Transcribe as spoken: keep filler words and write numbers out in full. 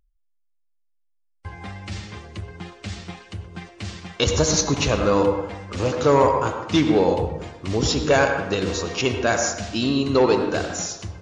Estás escuchando Retroactivo, música de los ochentas y noventas.